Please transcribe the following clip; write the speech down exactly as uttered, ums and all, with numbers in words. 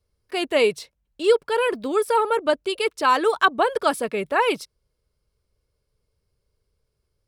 सकैत अछि? ई उपकरण दूरसँ हमर बत्तीकेँ चालू आ बन्द कऽ सकैत अछि?